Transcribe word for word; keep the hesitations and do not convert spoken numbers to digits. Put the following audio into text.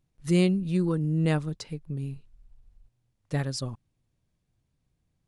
then you will never take me. That is all.